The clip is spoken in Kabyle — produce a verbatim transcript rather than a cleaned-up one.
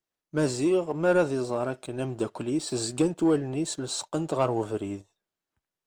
Maziɣ mi ara d-iẓer akken amdakel-is zgant wallen-is leṣqent ɣer ubrid.